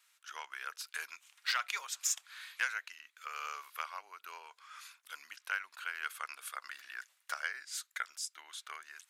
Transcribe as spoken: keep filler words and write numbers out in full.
Ich habe jetzt ein... Jackie Osms. Ja, Jackie, äh, wir haben da eine Mitteilung gekriegt von der Familie Theis. Kannst du es da jetzt